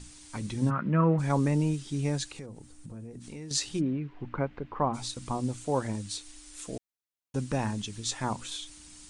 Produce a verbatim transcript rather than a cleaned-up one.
I do not know how many he has killed, but it is he who cut the cross upon the foreheads for the badge of his house.